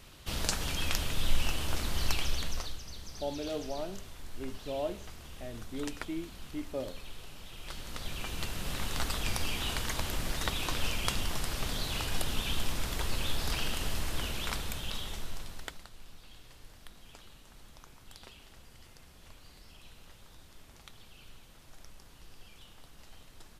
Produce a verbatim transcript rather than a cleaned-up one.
Formula One, Rejoice and Beauty People.